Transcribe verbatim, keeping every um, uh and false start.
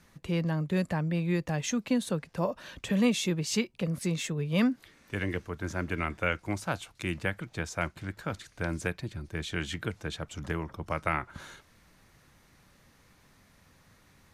Te nang duen ta me yu ta shukin sokito trenlen shubishi gengzin shuyin. Derenge Putin samjinan da gongsa choki jakir jasam kilika chiktan zate jangde shir jigir da shabsul deul ko patan.